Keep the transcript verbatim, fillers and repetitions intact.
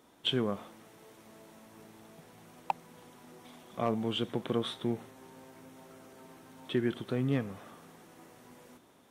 czyła. Albo że po prostu ciebie tutaj nie ma.